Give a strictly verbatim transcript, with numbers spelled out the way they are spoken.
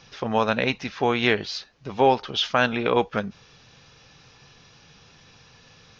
For more than eighty-four years, the vault was finally opened.